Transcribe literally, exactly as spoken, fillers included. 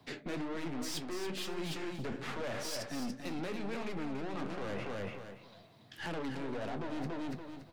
Maybe we're even spiritually depressed, and, and maybe we don't even want to pray. How do we do that? I believe, believe